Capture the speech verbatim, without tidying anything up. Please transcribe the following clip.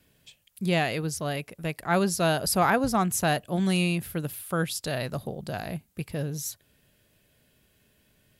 Yeah, it was like like I was uh, so I was on set only for the first day, the whole day, because